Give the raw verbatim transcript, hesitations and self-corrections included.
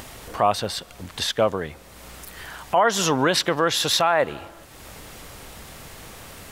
process of discovery. Ours is a risk-averse society.